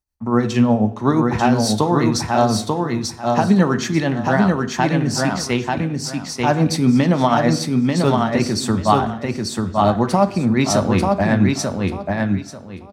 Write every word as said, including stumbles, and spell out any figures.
Aboriginal group Aboriginal has stories, group has of stories of having to retreat underground, having to retreat having to seek safety, having to seek safety, having to minimize, having to minimize so that they could survive. So that they could survive. Uh, we're talking recently, uh, we're talking and recently, and recently.